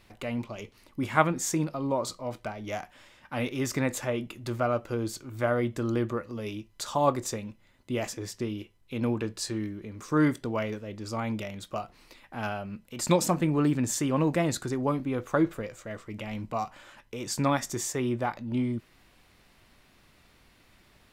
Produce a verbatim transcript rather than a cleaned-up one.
gameplay. We haven't seen a lot of that yet, and it is going to take developers very deliberately targeting the S S D in order to improve the way that they design games. But um, it's not something we'll even see on all games because it won't be appropriate for every game, but it's nice to see that new